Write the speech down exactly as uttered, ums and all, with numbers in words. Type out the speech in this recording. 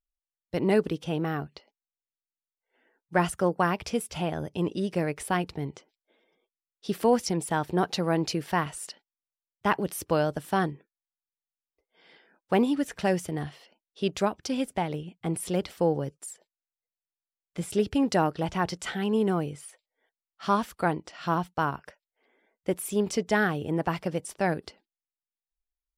But nobody came out. Rascal wagged his tail in eager excitement. He forced himself not to run too fast. That would spoil the fun. When he was close enough, he dropped to his belly and slid forwards. The sleeping dog let out a tiny noise, half grunt, half bark, that seemed to die in the back of its throat.